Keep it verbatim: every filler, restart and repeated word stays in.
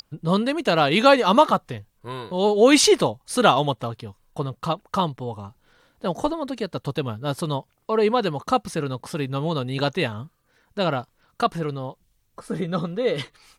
飲んでみたら意外に甘かってん、うん、お美味しいとすら思ったわけよ、このか漢方が。でも子供の時やったらとてもや。だからその俺今でもカプセルの薬飲むの苦手やん。だからカプセルの薬飲んで